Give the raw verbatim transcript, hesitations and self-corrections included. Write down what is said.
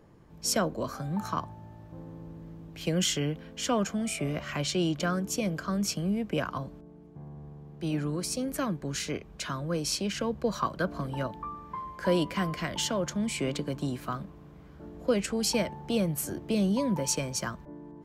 效果很好。平时少冲穴还是一张健康晴雨表，比如心脏不适、肠胃吸收不好的朋友，可以看看少冲穴这个地方，会出现变紫变硬的现象。